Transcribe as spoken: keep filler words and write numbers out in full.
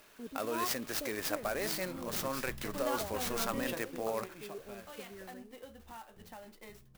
adolescentes que desaparecen o son reclutados forzosamente por